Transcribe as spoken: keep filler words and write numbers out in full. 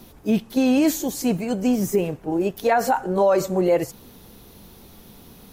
e que isso serviu de exemplo, e que as, nós, mulheres